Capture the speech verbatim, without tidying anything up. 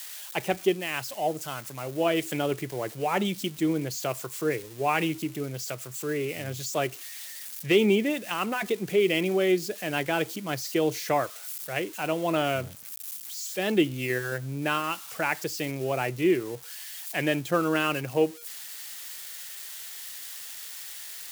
I kept getting asked all the time from my wife and other people, like, why do you keep doing this stuff for free? Why do you keep doing this stuff for free? And it's just like, they need it. I'm not getting paid anyways, and I got to keep my skills sharp, right? I don't want to spend a year not practicing what I do and then turn around and hope